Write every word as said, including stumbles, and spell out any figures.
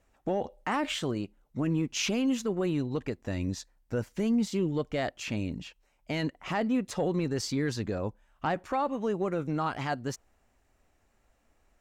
Well, actually, when you change the way you look at things, the things you look at change. And had you told me this years ago, I probably would have not had this